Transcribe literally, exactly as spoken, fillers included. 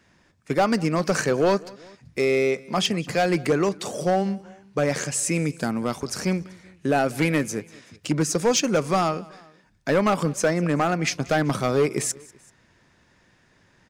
וגם מדינות אחרות, מה שנקרא לגלות חום ביחסים איתנו, ואנחנו צריכים להבין את זה. כי בסופו של דבר, היום אנחנו נמצאים למעלה משנתיים אחרי